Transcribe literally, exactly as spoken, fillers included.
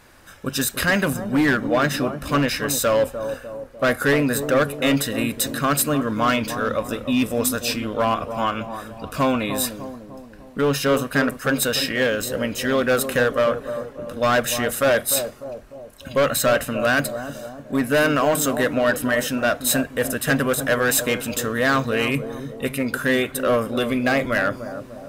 Which is kind of weird why she would punish herself by creating this dark entity to constantly remind her of the evils that she wrought upon the ponies. Really shows what kind of princess she is. I mean, she really does care about the lives she affects. But aside from that, we then also get more information that if the Tentibus ever escapes into reality, it can create a living nightmare.